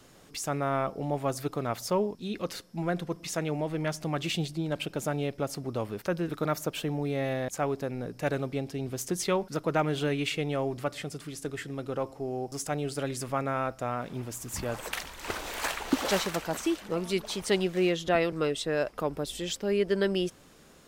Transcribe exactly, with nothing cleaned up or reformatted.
Pisana umowa z wykonawcą i od momentu podpisania umowy miasto ma dziesięć dni na przekazanie placu budowy. Wtedy wykonawca przejmuje cały ten teren objęty inwestycją. Zakładamy, że jesienią dwa tysiące dwudziestego siódmego roku zostanie już zrealizowana ta inwestycja. W czasie wakacji? No, gdzie ci, co nie wyjeżdżają, mają się kąpać. Przecież to jedyne miejsce.